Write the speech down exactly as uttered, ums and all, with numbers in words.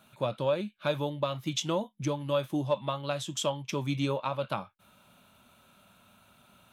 Qua tối, hai vòng bằng thịt nó, dùng nồi phù hợp mang lại sức sống cho video avatar.